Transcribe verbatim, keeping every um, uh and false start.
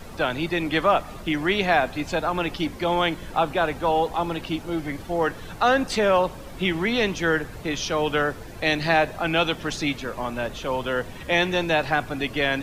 done. He didn't give up. He rehabbed. He said, I'm going to keep going. I've got a goal. I'm going to keep moving forward until he re-injured his shoulder and had another procedure on that shoulder. And then that happened again.